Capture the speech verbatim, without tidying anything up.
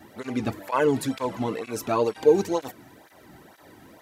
going to be the final two Pokemon in this battle. They're both level